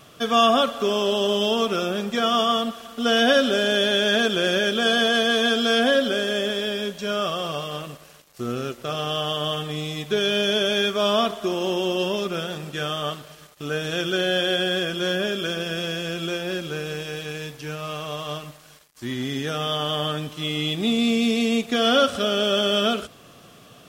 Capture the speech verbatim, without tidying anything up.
Vart går en gan, le le le le le le jan, Sertani de vart går en gan, le le le le le le jan, Sian kini kacher